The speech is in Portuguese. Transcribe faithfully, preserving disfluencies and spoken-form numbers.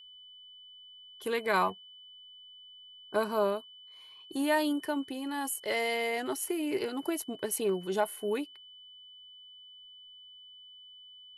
Que legal. Aham. E aí em Campinas, é, eu não sei, eu não conheço, assim, eu já fui.